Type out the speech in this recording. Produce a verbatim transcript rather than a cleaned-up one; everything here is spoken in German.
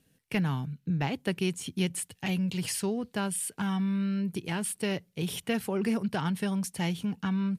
Genau. Weiter geht's jetzt eigentlich so, dass ähm, die erste echte Folge unter Anführungszeichen am